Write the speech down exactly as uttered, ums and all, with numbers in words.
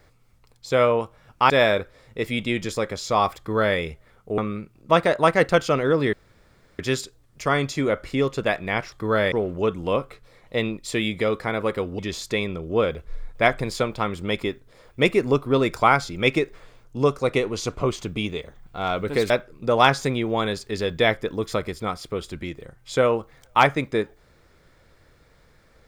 So I said, if you do just like a soft gray, um, like I like I touched on earlier, just trying to appeal to that natural gray wood look, and so you go kind of like a wood, just stain the wood. That can sometimes make it make it look really classy, make it look like it was supposed to be there. Uh, because that, the last thing you want is, is a deck that looks like it's not supposed to be there. So I think that